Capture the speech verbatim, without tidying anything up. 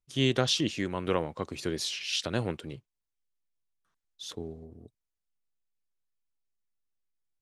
家らしいヒューマンドラマを書く人でしたね、本当に。そう。